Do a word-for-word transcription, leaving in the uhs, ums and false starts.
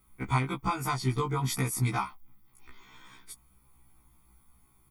발급한 사실도 명시됐습니다.